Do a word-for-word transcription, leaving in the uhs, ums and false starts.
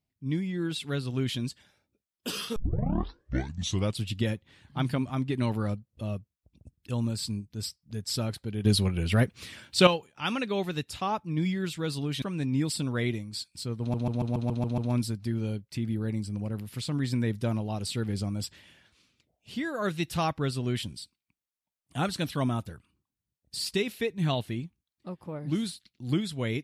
New Year's resolutions. So that's what you get. I'm com- I'm getting over a, a illness, and this that sucks, but it is what it is, right? So I'm going to go over the top New Year's resolution from the Nielsen ratings. So the one, one, one, one, one, one, ones that do the T V ratings and the whatever. For some reason, they've done a lot of surveys on this. Here are the top resolutions. I'm just going to throw them out there. Stay fit and healthy. Of course. Lose lose weight.